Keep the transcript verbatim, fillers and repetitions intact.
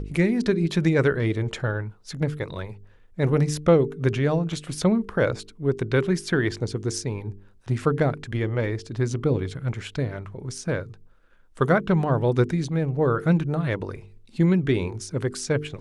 He gazed at each of the other eight in turn, significantly, and when he spoke, the geologist was so impressed with the deadly seriousness of the scene that he forgot to be amazed at his ability to understand what was said, forgot to marvel that these men were, undeniably, human beings of exceptional